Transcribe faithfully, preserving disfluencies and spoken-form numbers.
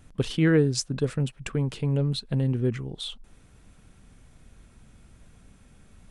But here is the difference between kingdoms and individuals.